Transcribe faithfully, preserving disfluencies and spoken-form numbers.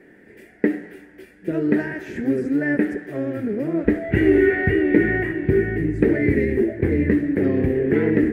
The latch was left unhooked. He's waiting in the rain.